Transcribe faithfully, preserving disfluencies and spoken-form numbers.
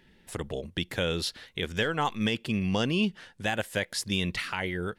profitable, because if they're not making money, that affects the entire